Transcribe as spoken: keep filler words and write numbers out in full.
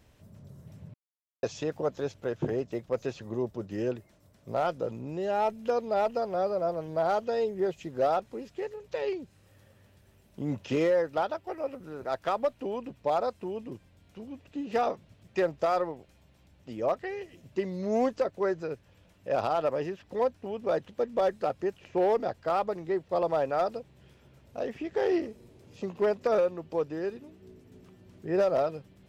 Conversei contra esse prefeito aí, contra esse grupo dele. Nada, nada, nada, nada, nada, nada é investigado, por isso que ele não tem inquérito, nada, acaba tudo, para tudo. Tudo que já tentaram, pior que tem muita coisa errada, mas isso conta tudo, vai tudo para debaixo do tapete, some, acaba, ninguém fala mais nada. Aí fica aí, cinquenta anos no poder e não vira nada.